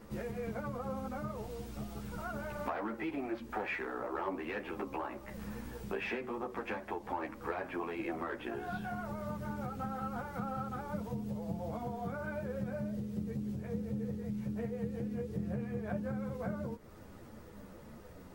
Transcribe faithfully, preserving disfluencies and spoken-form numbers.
By repeating this pressure around the edge of the blank, the shape of the projectile point gradually emerges.